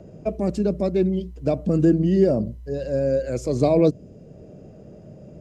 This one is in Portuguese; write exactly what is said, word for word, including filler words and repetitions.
A partir da pandemia, da pandemia é, é, essas aulas